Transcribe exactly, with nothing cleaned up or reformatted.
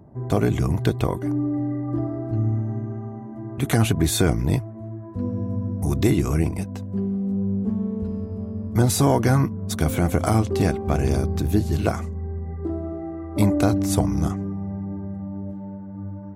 Ta det lugnt ett tag. Du kanske blir sömnig, och det gör inget. Men sagan ska framför allt hjälpa dig att vila, inte att somna.